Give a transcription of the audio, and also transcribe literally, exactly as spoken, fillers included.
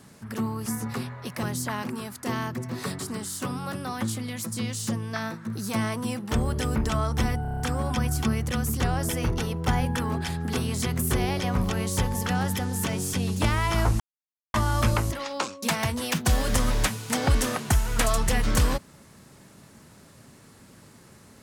грусть, и мой шаг не в такт. Ночный шум, а ночью лишь тишина. Я не буду долго думать, вытру слезы и пойду ближе к целям, выше к звездам, засияю поутру. Я не буду, буду долго думать.